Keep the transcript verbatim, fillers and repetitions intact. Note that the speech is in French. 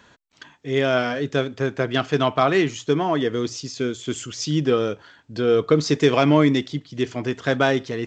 Et euh, tu as bien fait d'en parler. Et justement, il y avait aussi ce, ce souci de, de, comme c'était vraiment une équipe qui défendait très bas et qui allait